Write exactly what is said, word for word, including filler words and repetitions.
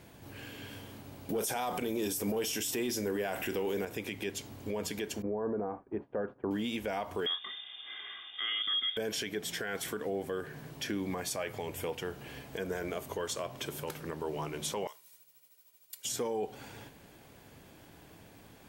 What's happening is the moisture stays in the reactor though, and I think it gets, once it gets warm enough, it starts to re-evaporate. Eventually gets transferred over to my cyclone filter, and then of course up to filter number one and so on. So